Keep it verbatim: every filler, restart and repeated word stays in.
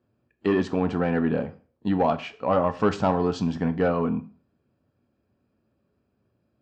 it is going to rain every day. You watch. Our, our first time we're listening is going to go, and